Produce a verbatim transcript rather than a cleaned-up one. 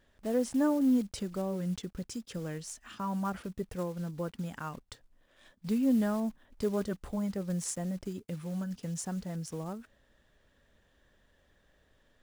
There is no need to go into particulars how Marfa Petrovna bought me out. Do you know to what a point of insanity a woman can sometimes love?